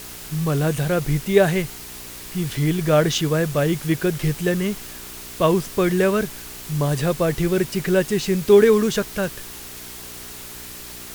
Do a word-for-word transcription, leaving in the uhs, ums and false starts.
मला जरा भीती आहे की व्हील गार्डशिवाय बाईक विकत घेतल्याने पाऊस पडल्यावर माझ्या पाठीवर चिखलाचे शिंतोडे उडू शकतात.